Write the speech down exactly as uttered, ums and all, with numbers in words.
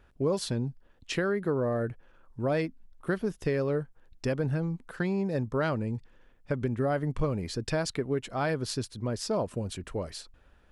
Wilson, Cherry Garrard, Wright, Griffith Taylor, Debenham, Crean, and Browning have been driving ponies, a task at which I have assisted myself once or twice.